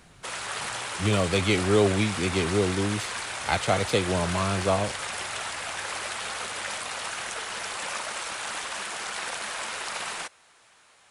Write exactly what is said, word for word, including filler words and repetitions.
you know, they get real weak, they get real loose. I try to take one of mine off.